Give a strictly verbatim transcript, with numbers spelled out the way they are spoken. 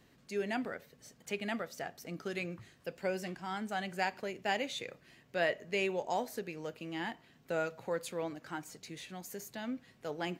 do a number of, take a number of steps, including the pros and cons on exactly that issue. But they will also be looking at the court's role in the constitutional system, the length